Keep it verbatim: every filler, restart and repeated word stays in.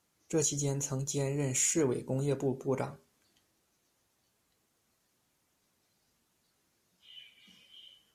这期间曾兼任市委工业部部长。